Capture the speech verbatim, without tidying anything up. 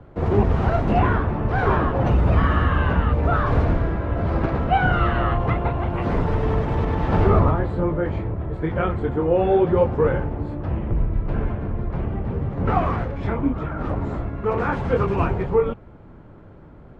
My salvation is the answer to all your prayers. Shall we dance? The last bit of life is released.